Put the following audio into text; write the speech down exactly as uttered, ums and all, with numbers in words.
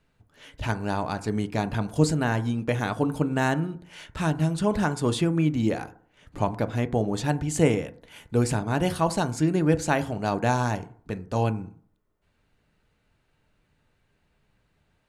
ทางเราอาจจะมีการทำโฆษณายิงไปหาคนคนนั้นผ่านทางช่องทางโซเชียลมีเดียพร้อมกับให้โปรโมชั่นพิเศษโดยสามารถให้เขาสั่งซื้อในเว็บไซต์ของเราได้เป็นต้น